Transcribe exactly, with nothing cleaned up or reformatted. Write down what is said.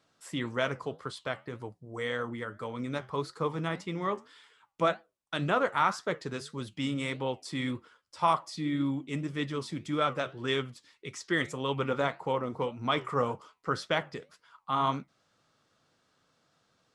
theoretical perspective of where we are going in that post-COVID nineteen world. But another aspect to this was being able to talk to individuals who do have that lived experience, a little bit of that quote unquote micro perspective. Um,